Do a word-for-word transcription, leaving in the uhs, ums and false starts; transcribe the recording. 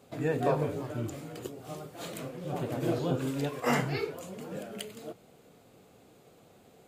Iya, iya. Kita lihat.